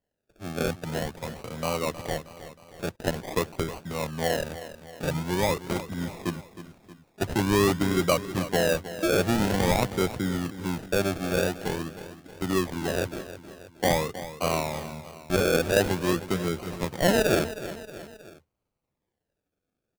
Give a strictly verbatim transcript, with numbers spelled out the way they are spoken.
and then the more content, and I like to the concept is now now, and without it you could also really be that people, or who want to access to, to probably also videos as well, but, um, yeah, most of those things is just like, oh,